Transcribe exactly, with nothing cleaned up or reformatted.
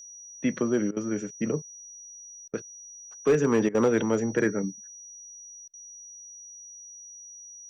tipos de libros de ese estilo, pues, pues se me llegan a ser más interesantes.